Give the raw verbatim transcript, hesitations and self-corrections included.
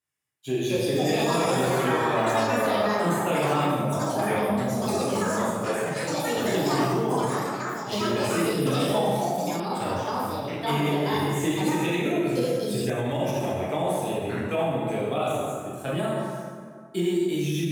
J'ai j'ai C'est testé ça, mais sur, heu, Instagram, c'était vraiment trop sympa. Et l'autre jour, j'ai passé une enfance, et et c'est c'était rigolo parce que c'était un moment, j'étais en vacances, il y avait une tente, donc heu, voilà, ça c'était très bien et et j'ai